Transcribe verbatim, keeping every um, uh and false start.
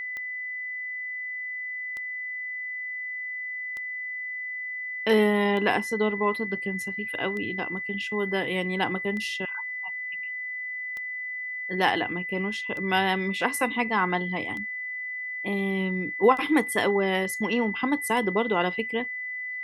آه لا، اسد واربع قطط ده كان سخيف قوي. لا ما كانش هو ده يعني، لا ما كانش. لا لا ما كانوش، ما مش احسن حاجة عملها يعني. آم، واحمد س... واسمه ايه، ومحمد سعد برضو على فكرة.